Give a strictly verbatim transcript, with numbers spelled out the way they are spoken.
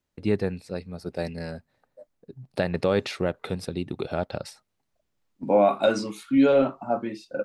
bei dir denn, sag ich mal, so deine, deine Deutsch-Rap-Künstler, die du gehört hast? Boah, also früher habe ich äh,